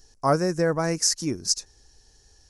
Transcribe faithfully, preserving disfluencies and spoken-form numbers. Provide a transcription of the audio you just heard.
Are they thereby excused?